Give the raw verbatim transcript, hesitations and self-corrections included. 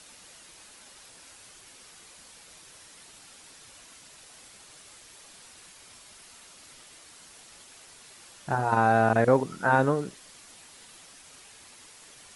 Ah, eu, ah, não,